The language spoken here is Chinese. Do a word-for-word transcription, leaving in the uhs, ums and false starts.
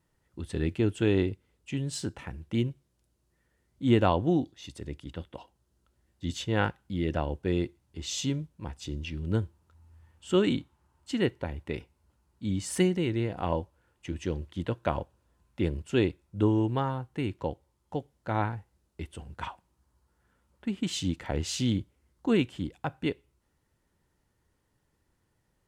有一个叫做君士坦丁，伊的老母是一个基督徒，而且伊的老爸的心嘛真柔软，所以这个大帝伊洗礼了后，就将基督教定做罗马帝国国家的宗教。对迄时开始，过去压迫